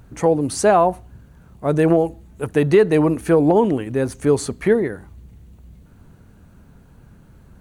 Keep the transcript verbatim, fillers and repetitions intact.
control themselves, or they won't, if they did, they wouldn't feel lonely, they'd feel superior.